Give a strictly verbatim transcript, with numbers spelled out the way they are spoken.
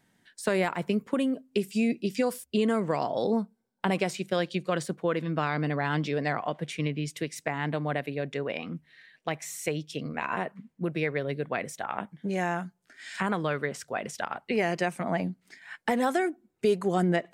So yeah, I think putting, if you, if you're in a role and I guess you feel like you've got a supportive environment around you and there are opportunities to expand on whatever you're doing, like seeking that would be a really good way to start. Yeah. And a low risk way to start. Yeah, definitely. Another big one that